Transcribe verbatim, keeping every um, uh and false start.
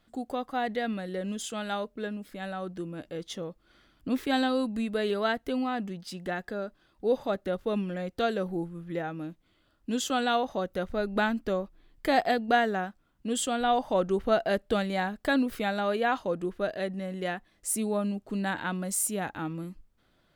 Suku kɔkɔ aɖe me le nusrɔ̃lawo kple nufialawo dome etsɔ. Nufialawo bui be yewoate ŋu aɖu dzi gake woxɔ teƒe mlɔetɔ le hoʋiʋlia me. Nusrɔ̃lawo xɔ teƒe gbãtɔ ke egba la, nusrɔ̃lawo xɔ ɖoƒe etɔ̃lia ke nufialawo ya xɔ ɖoƒe enelia si wɔ nuku na ame sia ame.